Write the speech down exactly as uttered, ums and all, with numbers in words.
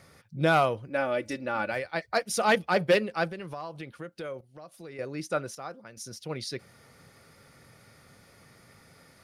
No, no, I did not. I, I, I so I've, I've been, I've been involved in crypto roughly, at least on the sidelines, since twenty sixteen.